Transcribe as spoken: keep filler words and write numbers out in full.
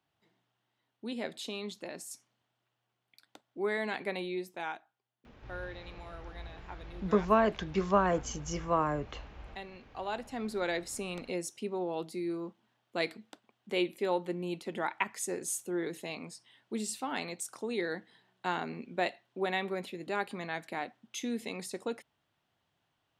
we have changed this. We're not going to use that bird anymore. We're going to have a new Бывает, graphic. убивает, задевают. And a lot of times what I've seen is people will do, like, they feel the need to draw X's through things, which is fine. It's clear. Um, but when I'm going through the document, I've got two things to click